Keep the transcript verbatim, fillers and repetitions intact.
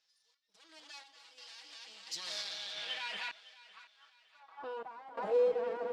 Vrindavan